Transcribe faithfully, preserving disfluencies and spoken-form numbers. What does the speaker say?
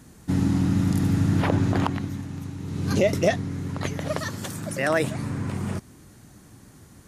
Hit, hit. Silly.